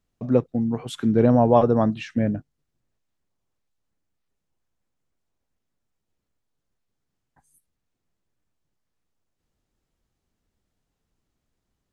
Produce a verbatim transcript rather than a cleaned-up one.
قبلك ونروح اسكندرية مع بعض، ما عنديش مانع.